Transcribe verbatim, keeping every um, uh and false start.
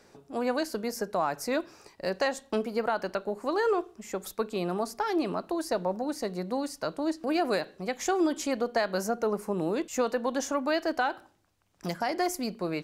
Уяви собі ситуацію, теж підібрати таку хвилину, щоб в спокійному стані матуся, бабуся, дідусь, татусь. Уяви, якщо вночі до тебе зателефонують, що ти будеш робити, так? Нехай дасть відповідь.